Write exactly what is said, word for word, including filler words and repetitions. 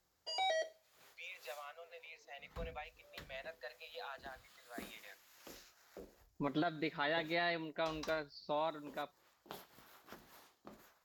वीर जवानों ने, वीर सैनिकों ने भाई कितनी मेहनत करके ये आजादी दिलवाई है। मतलब दिखाया गया है उनका उनका शौर्य, उनका